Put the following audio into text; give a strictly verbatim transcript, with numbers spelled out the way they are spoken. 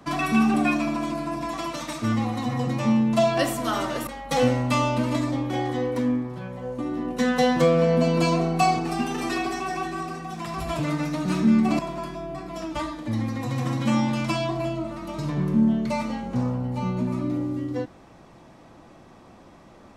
اسمع بس.